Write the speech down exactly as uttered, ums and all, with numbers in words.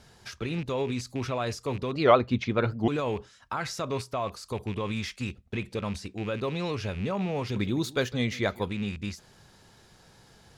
Šprintov vyskúšal aj skok do diaľky či vrch guľov, až sa dostal k skoku do výšky, pri ktorom si uvedomil, že v ňom môže byť úspešnejší ako v iných disciplínach.